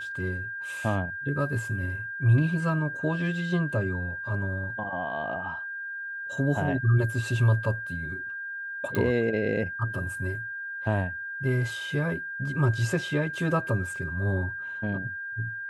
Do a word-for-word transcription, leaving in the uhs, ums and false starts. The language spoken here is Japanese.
して、はい。それがですね、右膝の甲状腺靭帯を、あの、あほぼあ、はい。ほぼ断裂してしまったっていうことがええあったんですね。はい。で、試合、じまあ実際試合中だったんですけども、うん。